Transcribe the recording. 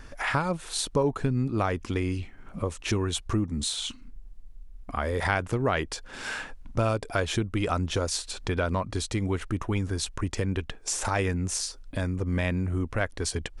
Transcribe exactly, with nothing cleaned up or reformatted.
have spoken lightly of jurisprudence. I had the right, but I should be unjust did I not distinguish between this pretended science and the men who practice it.